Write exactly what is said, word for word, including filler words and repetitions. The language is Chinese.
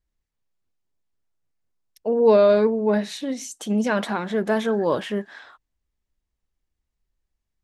我我是挺想尝试，但是我是